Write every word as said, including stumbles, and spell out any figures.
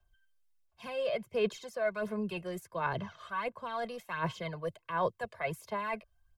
Hey, it's Paige DeSorbo from Giggly Squad. High quality fashion without the price tag.